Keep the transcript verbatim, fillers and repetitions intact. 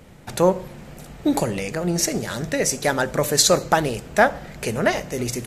Un collega, un insegnante, si chiama il professor Panetta, che non è dell'istituto